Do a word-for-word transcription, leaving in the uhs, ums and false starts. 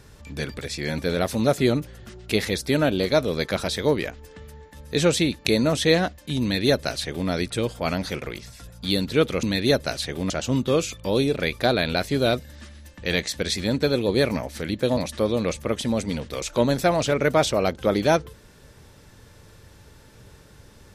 del presidente de la fundación, que gestiona el legado de Caja Segovia. Eso sí, que no sea inmediata, según ha dicho Juan Ángel Ruiz. Y entre otros inmediata, según los asuntos, hoy recala en la ciudad el expresidente del gobierno, Felipe González. Todo en los próximos minutos. Comenzamos el repaso a la actualidad